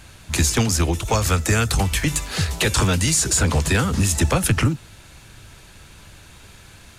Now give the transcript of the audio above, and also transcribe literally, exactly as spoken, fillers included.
Question zéro trois vingt et un trente-huit quatre-vingt-dix cinquante et un. N'hésitez pas, faites-le.